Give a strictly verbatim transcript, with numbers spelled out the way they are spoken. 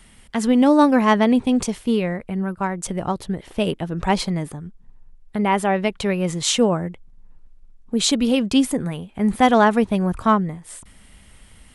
as we no longer have anything to fear in regard to the ultimate fate of Impressionism, and as our victory is assured, we should behave decently and settle everything with calmness.